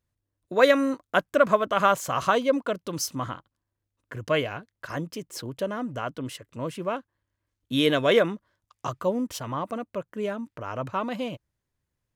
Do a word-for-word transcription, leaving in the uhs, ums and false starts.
वयम् अत्र भवतः साहाय्यं कर्तुं स्मः, कृपया काञ्चित् सूचनां दातुं शक्नोषि वा, येन वयम् अकौण्ट् समापनप्रक्रियां प्रारभामहे?